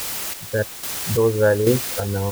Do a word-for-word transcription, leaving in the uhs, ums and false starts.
that those values are now